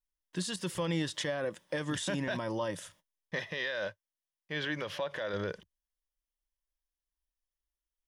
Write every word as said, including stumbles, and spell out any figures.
This is the funniest chat I've ever seen in my life. Yeah. He was reading the fuck out of it.